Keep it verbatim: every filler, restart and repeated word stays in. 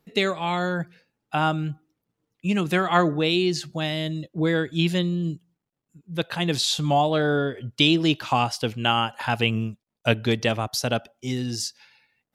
there are, um, you know, there are ways when where even the kind of smaller daily cost of not having a good DevOps setup is